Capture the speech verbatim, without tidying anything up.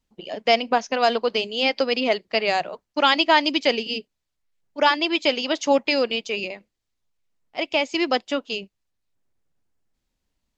दैनिक भास्कर वालों को देनी है तो मेरी हेल्प कर यार, पुरानी कहानी भी चलेगी। पुरानी भी चलेगी, बस छोटी होनी चाहिए। अरे कैसी भी बच्चों की।